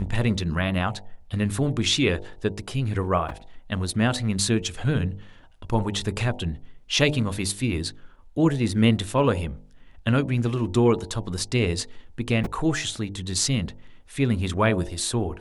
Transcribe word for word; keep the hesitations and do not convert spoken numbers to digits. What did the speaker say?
Paddington ran out and informed Bashir that the king had arrived and was mounting in search of Herne, upon which the captain, shaking off his fears, ordered his men to follow him, and opening the little door at the top of the stairs, began cautiously to descend, feeling his way with his sword.